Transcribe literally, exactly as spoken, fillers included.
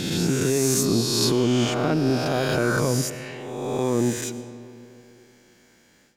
so ein spannender Tag kommt. Und